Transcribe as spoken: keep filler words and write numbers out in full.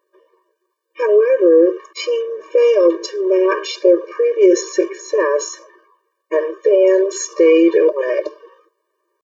However, the team failed to match their previous success, and fans stayed away.